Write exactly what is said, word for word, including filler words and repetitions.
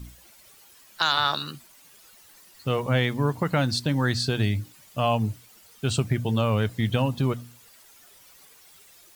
Um, so, hey, real quick on Stingray City, um, just so people know, if you don't do it